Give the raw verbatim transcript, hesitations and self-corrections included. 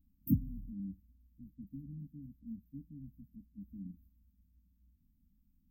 particularmente al principio de sus expresiones.